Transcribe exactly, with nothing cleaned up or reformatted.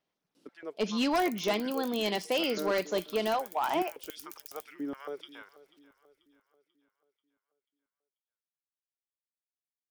If you are genuinely in a phase where it's like, you know what?